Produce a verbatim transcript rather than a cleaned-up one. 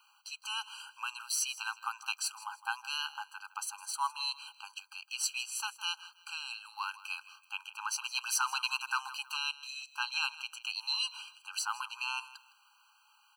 Kita menerusi dalam konteks rumah tangga antara pasangan suami dan juga isteri serta keluarga. Dan kita masih lagi bersama dengan tetamu kita di talian ketika ini. Kita bersama dengan